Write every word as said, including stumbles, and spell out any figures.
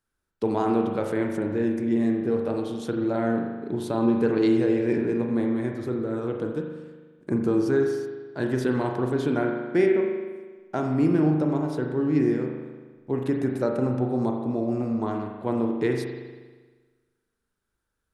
tomando tu café enfrente del cliente o estando en su celular usando y te reís ahí de, de los memes de tu celular de repente. Entonces hay que ser más profesional, pero a mí me gusta más hacer por video porque te tratan un poco más como un humano. Cuando es